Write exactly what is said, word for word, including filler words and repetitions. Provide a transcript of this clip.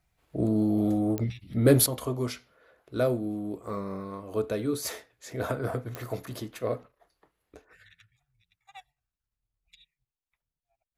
ou même centre-gauche. Là où un Retailleau, c'est c'est quand même un peu plus compliqué, tu vois.